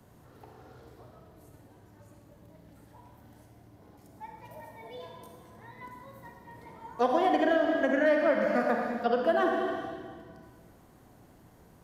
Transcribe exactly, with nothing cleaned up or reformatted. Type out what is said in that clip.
O kuya, nagre-record. Pagod ka na.